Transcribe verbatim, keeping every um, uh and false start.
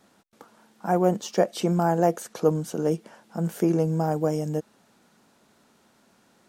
I went stretching my legs clumsily and feeling my way in the